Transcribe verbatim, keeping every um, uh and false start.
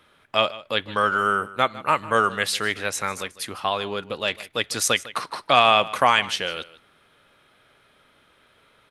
uh like murder, not not murder mystery because that sounds like too Hollywood, but like like just like cr uh crime shows.